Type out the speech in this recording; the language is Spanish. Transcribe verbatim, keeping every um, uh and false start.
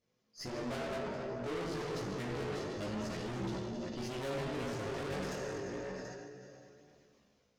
Sin embargo, todos estos intentos van en salud y finalmente las fortalezas.